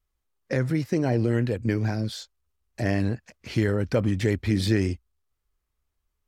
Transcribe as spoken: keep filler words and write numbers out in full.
everything I learned at Newhouse and here at W J P Z